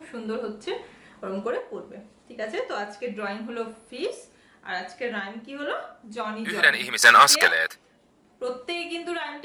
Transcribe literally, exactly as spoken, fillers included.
সুন্দর হচ্ছে, ওরকম করে পড়বে। ঠিক আছে, তো আজকে ড্রয়িং হলো ফিশ, আর আজকে রাইম কি হলো? Johnny Johnny. প্রত্যেকে কিন্তু রাইম